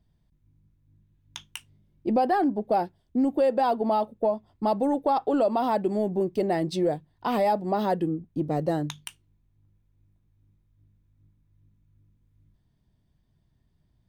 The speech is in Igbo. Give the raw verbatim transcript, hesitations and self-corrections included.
Ibadan bụkwa nnukwu ebe agụmakwụkwọ ma bụrụkwa ụlọ mahadum mbụ nke Naịjirịa, aha ya bụ Mahadum Ibadan.